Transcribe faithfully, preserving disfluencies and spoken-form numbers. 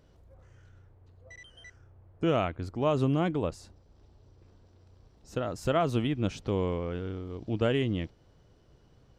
Так, с глазу на глаз. Сра- сразу видно, что э, ударение